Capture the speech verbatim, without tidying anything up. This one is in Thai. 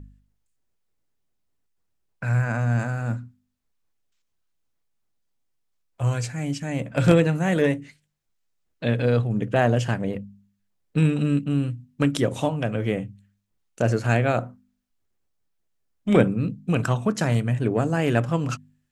อ่าอ่าอ่าเออใช่ใช่เออจำได้เลยเออเออผมนึกได้แล้วฉากนี้อืมอืมอืมมันเกี่ยวข้องกันโอเคแต่สุดท้ายก็เหมือนเหมือนเขาเข้าใจไหมหรือว่าไล่แล้วเพิ่ม